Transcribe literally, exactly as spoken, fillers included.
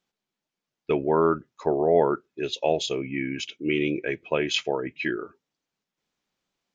The word "kurort" is also used, meaning a place for a cure.